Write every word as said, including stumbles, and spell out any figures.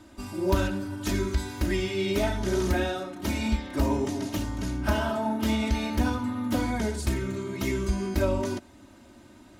One, two, three, and around we go. How many numbers do you know?